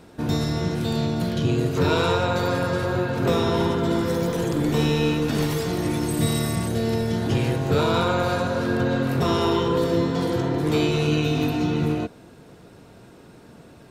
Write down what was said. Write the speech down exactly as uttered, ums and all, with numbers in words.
Give up on me. Give up on me.